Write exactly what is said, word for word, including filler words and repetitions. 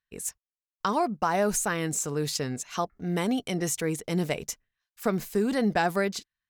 Our bioscience solutions help many industries innovate, from food and beverage